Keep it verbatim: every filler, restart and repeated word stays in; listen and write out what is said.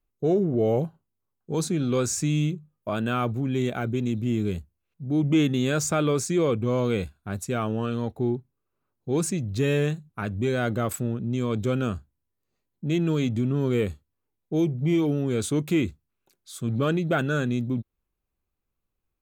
ó wọ̀ ọ́ ó sì lọ sí ọ̀nà abúlé abínibí rẹ̀. Gbogbo ènìyàn sá lọ sí ọ̀dọ̀ rẹ̀ àti àwọn ẹranko, ó sì jẹ́ àgbéraga fún ní ọjọ́ náà. Nínú ìdùnnú rẹ̀, ó gbé ohùn rẹ̀ sókè, ṣùgbọ́n nígbà náà ni gbogbo